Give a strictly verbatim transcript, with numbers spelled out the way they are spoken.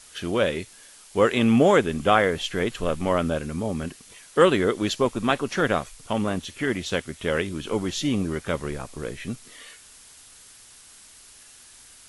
Shuwei, were in more than dire straits. We'll have more on that in a moment. Earlier, we spoke with Michael Chertoff, Homeland Security Secretary, who is overseeing the recovery operation.